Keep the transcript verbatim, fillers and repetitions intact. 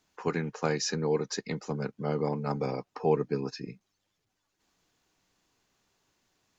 put in place in order to implement mobile number portability.